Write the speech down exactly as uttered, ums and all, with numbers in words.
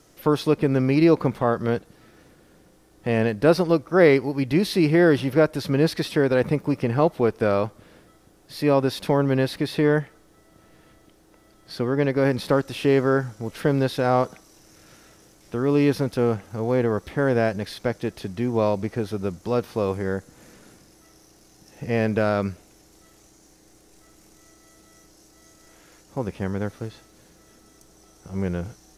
first look in the medial compartment, and it doesn't look great. What we do see here is you've got this meniscus tear that I think we can help with, though. See all this torn meniscus here? So we're going to go ahead and start the shaver. We'll trim this out. There really isn't a, a way to repair that and expect it to do well because of the blood flow here. And um, hold the camera there, please. I'm going to